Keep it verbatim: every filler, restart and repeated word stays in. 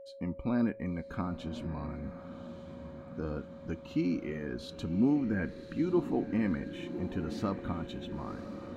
implanted in the conscious mind. The, the key is to move that beautiful image into the subconscious mind.